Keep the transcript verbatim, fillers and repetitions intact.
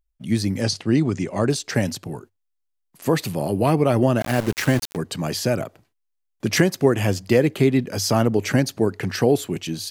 using S three with the Artist Transport. First of all, why would I want to add the transport to my setup? The transport has dedicated assignable transport control switches